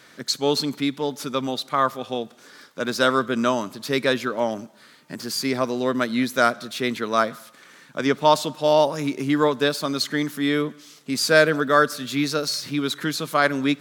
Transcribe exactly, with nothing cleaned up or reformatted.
exposing people to the most powerful hope that has ever been known, to take as your own, and to see how the Lord might use that to change your life. Uh, the Apostle Paul, he, he wrote this on the screen for you. He said in regards to Jesus, he was crucified in weakness.